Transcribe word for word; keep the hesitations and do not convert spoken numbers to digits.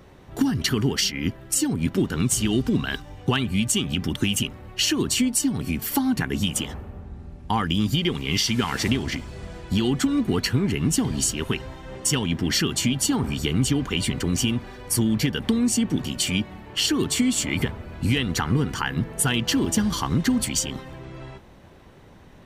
贯彻落实教育部等九部门关于进一步推进社区教育发展的意见。二零一六年十月二十六日，由中国成人教育协会、教育部社区教育研究培训中心组织的东西部地区社区学院院长论坛在浙江杭州举行。